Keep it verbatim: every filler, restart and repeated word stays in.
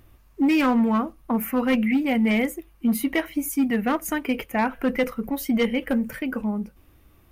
Néanmoins, en forêt guyanaise, une superficie de vingt-cinq hectares peut être considérée comme très grande.